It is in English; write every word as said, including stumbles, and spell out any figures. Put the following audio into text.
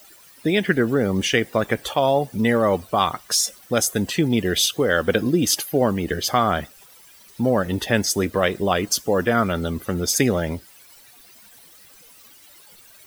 They entered a room shaped like a tall, narrow box, less than two meters square, but at least four meters high. More intensely bright lights bore down on them from the ceiling.